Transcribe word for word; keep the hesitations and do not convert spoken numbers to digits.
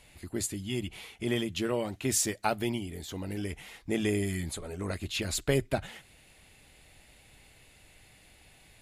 che queste ieri e le leggerò anch'esse a venire, insomma, nelle, nelle, insomma, nell'ora che ci aspetta.